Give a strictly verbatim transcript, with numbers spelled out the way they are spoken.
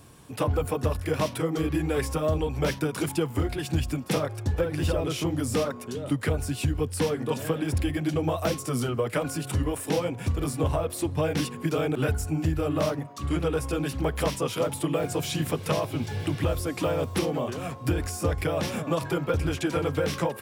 Und hab nen Verdacht gehabt, hör mir die nächste an und merk, der trifft ja wirklich nicht den Takt. Eigentlich alles schon gesagt, du kannst dich überzeugen, doch verlierst gegen die Nummer eins der Silber. Kannst dich drüber freuen, denn es ist nur halb so peinlich wie deine letzten Niederlagen. Du hinterlässt ja nicht mal Kratzer, schreibst du Lines auf schiefer Tafeln. Du bleibst ein kleiner Dummer, Dicksacker. Nach dem Battle steht deine Weltkopf